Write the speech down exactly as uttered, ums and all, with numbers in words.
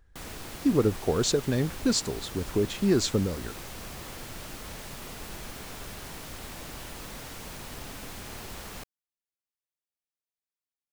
He would, of course, have named pistols with which he is familiar.